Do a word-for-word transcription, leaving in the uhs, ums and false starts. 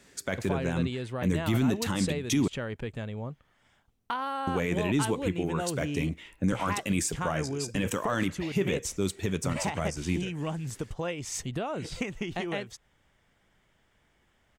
expected of them, that he is right and they're now. given the time to do it. Cherry picked anyone. Uh, the way well, that it is what people were expecting, and there aren't any surprises. And if there are any pivots, those pivots aren't surprises either. He runs the place. He does. In the U F C.